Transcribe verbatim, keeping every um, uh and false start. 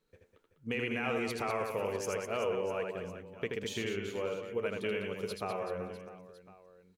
maybe now that he's powerful, he's like, oh, well, I can pick and choose what, what I'm doing with this power. And